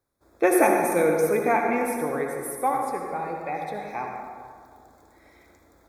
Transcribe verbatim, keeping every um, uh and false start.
This episode of Sleep Apnea Stories is sponsored by BetterHelp.